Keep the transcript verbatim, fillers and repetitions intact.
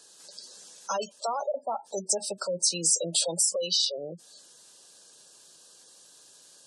I thought about the difficulties in translation.